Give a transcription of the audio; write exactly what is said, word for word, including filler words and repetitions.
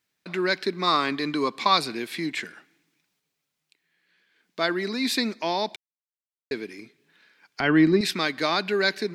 directed mind into a positive future. By releasing all activity, I release my God-directed